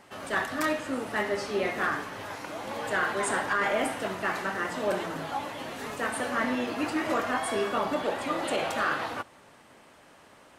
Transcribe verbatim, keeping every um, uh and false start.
จากค่าย True Fantasia ค่ะจากบริษัท อาร์ เอส จำกัดมหาชนจากสถานีวิทยุโทรทัศน์สีกองทพบกช่องเจ็ดค่ะ